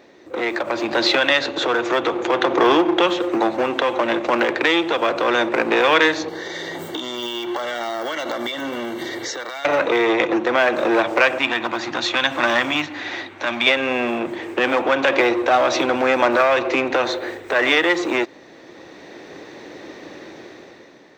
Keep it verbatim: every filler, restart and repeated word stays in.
Eh, capacitaciones sobre foto, fotoproductos en conjunto con el Fondo de Crédito para todos los emprendedores y para, bueno, también cerrar eh, el tema de las prácticas y capacitaciones con ADEMIS. También me doy cuenta que estaba siendo muy demandado distintos talleres y